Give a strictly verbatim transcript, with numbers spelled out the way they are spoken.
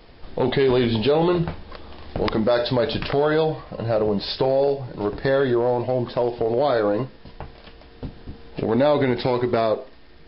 Okay, ladies and gentlemen, welcome back to my tutorial on how to install and repair your own home telephone wiring. We're now going to talk about